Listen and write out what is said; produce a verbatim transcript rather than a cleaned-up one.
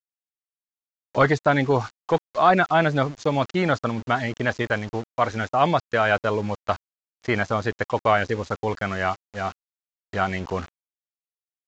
oikeastaan niin kuin, aina, aina se on mua kiinnostanut, mutta mä en ikinä siitä niin kuin varsinaista ammattia ajatellut, mutta siinä se on sitten koko ajan sivussa kulkenut ja, ja, ja niin kuin